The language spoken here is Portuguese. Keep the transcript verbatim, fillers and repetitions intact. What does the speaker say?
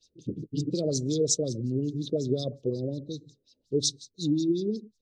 de trazer essas músicas já prontas e